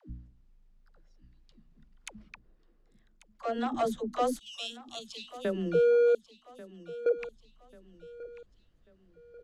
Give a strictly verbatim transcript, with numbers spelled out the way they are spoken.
Kono osukosume ejikuemu.